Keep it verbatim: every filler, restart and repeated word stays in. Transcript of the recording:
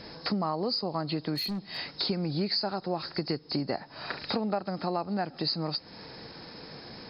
Тымалы соған жету үшін кемі екі сағат уақыт кетеді дейді. Тұрғындардың талабын әріптесім